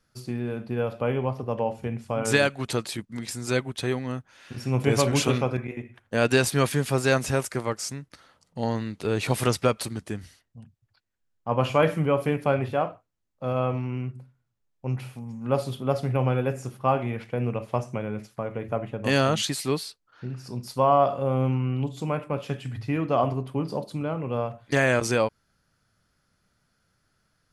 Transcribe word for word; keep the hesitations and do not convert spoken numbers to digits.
die, die das beigebracht hat, aber auf jeden Fall, Sehr guter Typ, wirklich ein sehr guter Junge. das ist auf Der jeden ist Fall mir gute schon, Strategie. ja, der ist mir auf jeden Fall sehr ans Herz gewachsen. Und äh, ich hoffe, das bleibt so mit dem. Aber schweifen wir auf jeden Fall nicht ab. Ähm, und lass uns, lass mich noch meine letzte Frage hier stellen oder fast meine letzte Frage. Vielleicht habe ich ja noch Ja, ein schieß los. Dings. Und zwar, ähm, nutzt du manchmal ChatGPT oder andere Tools auch zum Lernen oder? Ja, ja, sehr